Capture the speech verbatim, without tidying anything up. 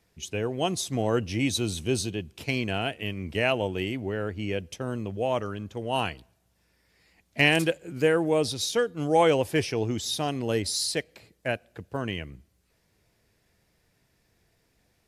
There once more, Jesus visited Cana in Galilee, where he had turned the water into wine. And there was a certain royal official whose son lay sick at Capernaum.